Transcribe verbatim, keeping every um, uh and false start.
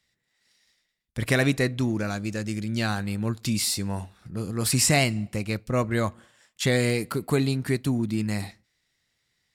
perché la vita è dura, la vita di Grignani, moltissimo, lo, lo si sente che proprio c'è quell'inquietudine.